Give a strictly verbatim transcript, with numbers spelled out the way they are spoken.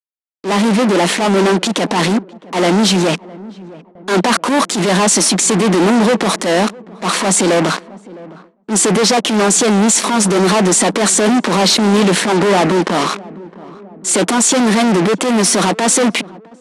L'arrivée de la flamme olympique à Paris, à la mi-juillet. Un parcours qui verra se succéder de nombreux porteurs, parfois célèbres. On sait déjà qu'une ancienne Miss France donnera de sa personne pour acheminer le flambeau à bon port. Cette ancienne reine de beauté ne sera pas seule.